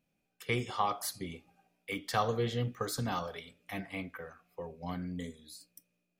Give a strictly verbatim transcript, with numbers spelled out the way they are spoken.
Kate Hawkesby, a television personality and anchor for One News.